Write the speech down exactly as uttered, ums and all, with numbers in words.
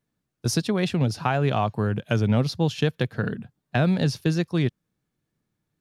The situation was highly awkward as a noticeable shift occurred. M is physically